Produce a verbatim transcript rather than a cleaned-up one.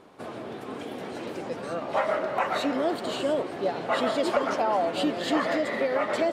She's a girl. She loves to show. Yeah. She's just you can tell. She, she's just very testy.